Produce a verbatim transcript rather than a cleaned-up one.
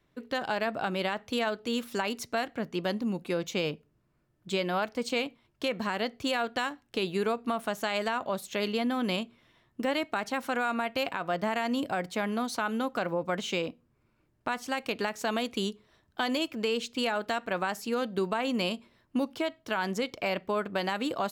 સંયુક્ત અરબ અમીરાતથી આવતી ફ્લાઇટ્સ પર પ્રતિબંધ મૂક્યો છે, જેનો અર્થ છે કે ભારતથી આવતા કે યુરોપમાં ફસાયેલા ઓસ્ટ્રેલિયનોને ઘરે પાછા ફરવા માટે આ વધારાની અડચણનો સામનો કરવો પડશે. પાછલા કેટલાક સમયથી અનેક દેશથી આવતા પ્રવાસીઓ દુબઈને મુખ્ય ટ્રાન્ઝિટ એરપોર્ટ બનાવી